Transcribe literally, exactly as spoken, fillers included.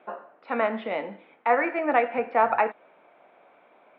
to mention, everything that I picked up, I